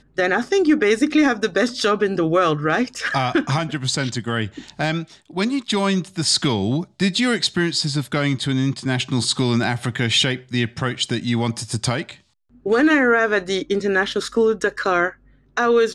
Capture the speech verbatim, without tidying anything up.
then I think you basically have the best job in the world, right? uh, one hundred percent agree. Um, when you joined the school, did your experiences of going to an international school in Africa shape the approach that you wanted to take? When I arrived at the international school of Dakar, I was